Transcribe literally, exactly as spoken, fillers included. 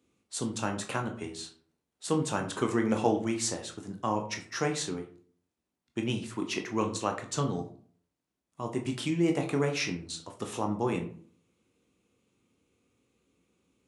sometimes canopies, sometimes covering the whole recess with an arch of tracery, beneath which it runs like a tunnel, are the peculiar decorations of the flamboyant.